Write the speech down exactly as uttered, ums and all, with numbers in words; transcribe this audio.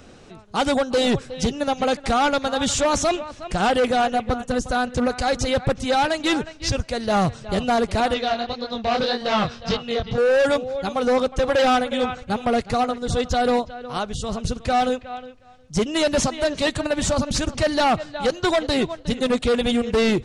അതുകൊണ്ട് ജിന്ന് നമ്മളെ കാണുമെന്ന വിശ്വാസം കാര്യകാരണ ബന്ധത്തിന്റെ സ്ഥാനത്തുള്ള കാഴ്ചയെ പറ്റിയാണെങ്കിൽ ശിർക്കല്ല. എന്നാൽ കാര്യകാരണ ബന്ധമൊന്നും പാടില്ല. ജിന്ന് എപ്പോഴും നമ്മൾ ലോകത്തെവിടെയാണെങ്കിലും നമ്മളെ കാണുമെന്ന് ചോദിച്ചാലോ ആ വിശ്വാസം ശിർക്കാണ്. ജിന്ന് എന്റെ ശബ്ദം കേൾക്കുമെന്ന വിശ്വാസം ശിർക്കല്ല. എന്തുകൊണ്ട്? ജിന്നിന് കേൾവിയുണ്ട്.